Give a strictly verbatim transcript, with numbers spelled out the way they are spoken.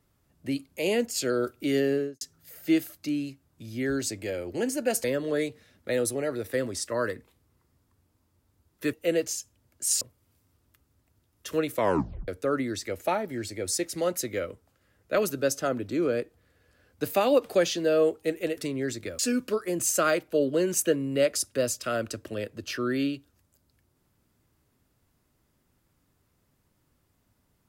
The answer is fifty years ago. When's the best family? Man, it was whenever the family started. And it's twenty-five, thirty years ago, five years ago, six months ago. That was the best time to do it. The follow-up question, though, in, in fifteen years ago, super insightful. When's the next best time to plant the tree?